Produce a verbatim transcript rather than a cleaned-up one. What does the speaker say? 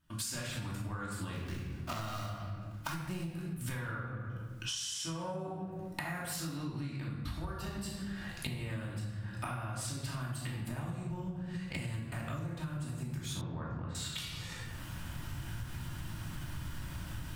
obsession with words lately. Uh, I think they're so absolutely important and uh, sometimes invaluable, and at other times I think they're so worthless.